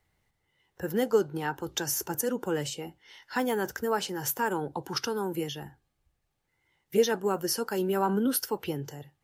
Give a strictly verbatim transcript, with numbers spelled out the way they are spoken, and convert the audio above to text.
Pewnego dnia podczas spaceru po lesie Hania natknęła się na starą, opuszczoną wieżę. Wieża była wysoka i miała mnóstwo pięter.